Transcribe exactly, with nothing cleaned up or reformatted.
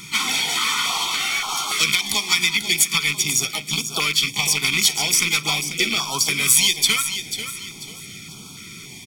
Und dann kommt meine Lieblingsparenthese. Ob mit deutschem Pass oder nicht, Ausländer bleiben immer Ausländer. Siehe Türken.